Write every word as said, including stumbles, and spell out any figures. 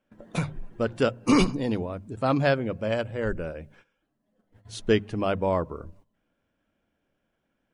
But uh, anyway, if I'm having a bad hair day, speak to my barber.